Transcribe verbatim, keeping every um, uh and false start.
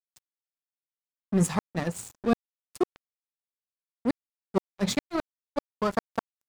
Miz Harkness was like she was